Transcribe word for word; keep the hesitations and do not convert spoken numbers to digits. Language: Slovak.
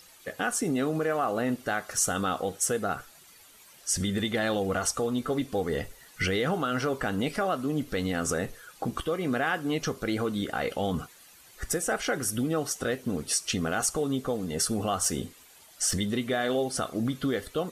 že asi neumrela len tak sama od seba. Svidrigailov Raskolníkovi povie, že jeho manželka nechala Duni peniaze, ku ktorým rád niečo prihodí aj on. Chce sa však s Duňou stretnúť, s čím Raskolníkov nesúhlasí. Svidrigailov sa ubytuje v tom